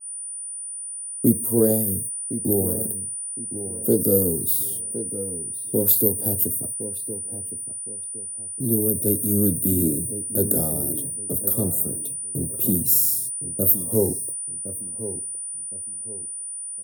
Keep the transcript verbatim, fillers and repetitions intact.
We pray, Lord, for those, for those who are still petrified, who are still petrified, who are still petrified. Lord, that you would be a God of comfort and peace, of hope, of hope, of hope.